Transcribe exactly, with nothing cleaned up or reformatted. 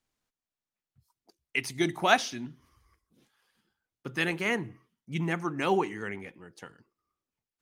It's a good question. But then again, you never know what you're going to get in return.